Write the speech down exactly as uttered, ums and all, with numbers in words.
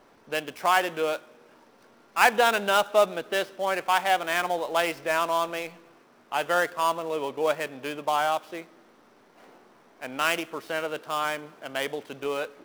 than to try to do it. I've done enough of them at this point. If I have an animal that lays down on me, I very commonly will go ahead and do the biopsy. And ninety percent of the time, I'm able to do it